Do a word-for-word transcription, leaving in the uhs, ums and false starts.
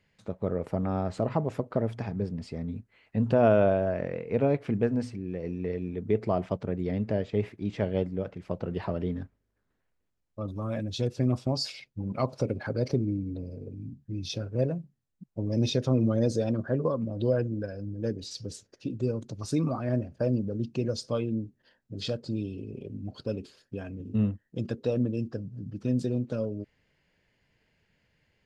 مستقرة. فأنا صراحة بفكر أفتح بيزنس يعني. أنت إيه رأيك في البيزنس اللي, اللي اللي بيطلع الفترة دي؟ يعني أنت شايف إيه شغال دلوقتي الفترة دي حوالينا؟ والله أنا شايف هنا في مصر من أكتر الحاجات اللي اللي شغالة، أو أنا شايفها مميزة يعني وحلوة، موضوع ال- الملابس. بس في دي تفاصيل معينة، فاهم؟ يبقى ليك كده ستايل بشكل مختلف يعني. امم. أنت بتعمل إيه؟ أنت بتنزل أنت